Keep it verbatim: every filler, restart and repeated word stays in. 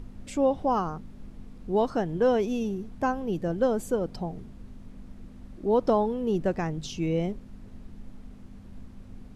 说话，我很乐意当你的垃圾桶。我懂你的感觉。